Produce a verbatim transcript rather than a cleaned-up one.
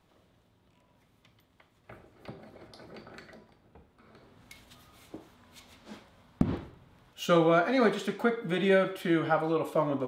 So uh, anyway, just a quick video to have a little fun with the